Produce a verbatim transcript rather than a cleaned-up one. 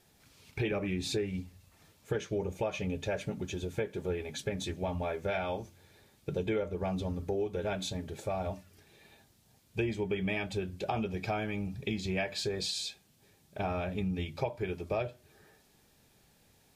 P W C freshwater flushing attachment, which is effectively an expensive one-way valve, but they do have the runs on the board. They don't seem to fail. These will be mounted under the coaming, easy access uh, in the cockpit of the boat.